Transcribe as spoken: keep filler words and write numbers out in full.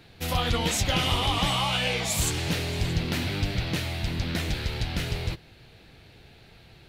Final skies.